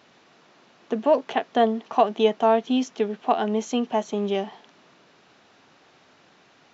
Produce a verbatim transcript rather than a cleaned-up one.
the boat captain called the authorities to report a missing passenger